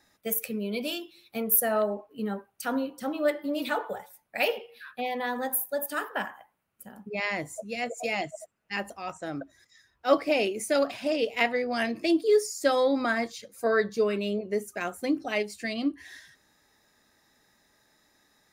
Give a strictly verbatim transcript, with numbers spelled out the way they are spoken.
this community. And so, you know, tell me, tell me what you need help with. Right. And uh, let's, let's talk about it. So yes, yes, yes. That's awesome. Okay. So, hey, everyone, thank you so much for joining the SpouseLink live stream.